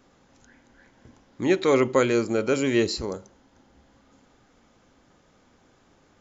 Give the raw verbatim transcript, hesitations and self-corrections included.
мне тоже полезное даже весело